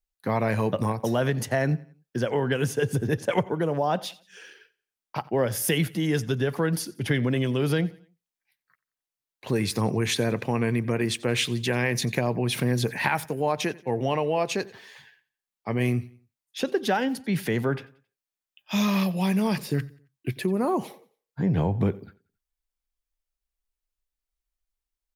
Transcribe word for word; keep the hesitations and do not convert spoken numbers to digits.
God, I hope uh, not. eleven ten. Is that what we're gonna say? Is that what we're gonna watch? Where a safety is the difference between winning and losing? Please don't wish that upon anybody, especially Giants and Cowboys fans that have to watch it or want to watch it. I mean, should the Giants be favored? Uh, why not? They're they're two and oh. I know, but